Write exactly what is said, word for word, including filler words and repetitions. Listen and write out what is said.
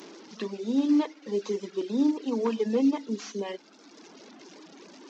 Ddwin d tedblin iwulmen n snat.